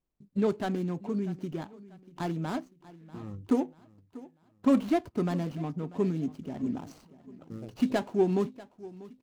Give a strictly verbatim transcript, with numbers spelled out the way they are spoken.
のためのコミュニティがあります、うん、とプロジェクトマネジメントのコミュニティがあります。資格を持